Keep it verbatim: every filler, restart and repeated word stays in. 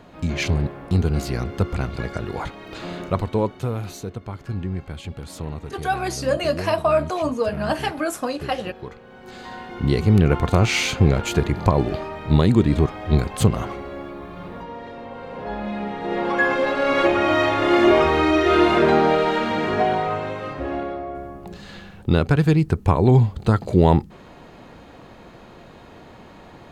ishlën indonezian të premten e kaluar. Raportohet se të paktën dy mijë e pesëqind persona të tjerë. 专门学那个开花的动作，你知道，他也不是从一开始。Ndjekim një reportazh nga qyteti Palu, më i goditur nga tsunami. Në periferi të Palu takuam